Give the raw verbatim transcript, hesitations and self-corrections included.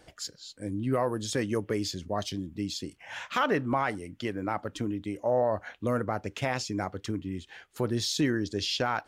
Texas, and you already said your base is Washington, D C. How did Maya get an opportunity or learn about the casting opportunities for this series that shot